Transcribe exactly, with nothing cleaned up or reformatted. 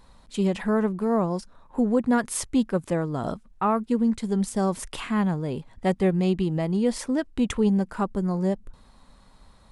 She had heard of girls who would not speak of their love, arguing to themselves cannily that there may be many a slip between the cup and the lip.